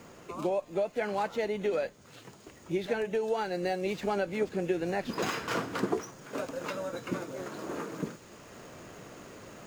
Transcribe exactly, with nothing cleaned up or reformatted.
Go, go up there and watch Eddie do it. He's going to do one, and then each one of you can do the next one.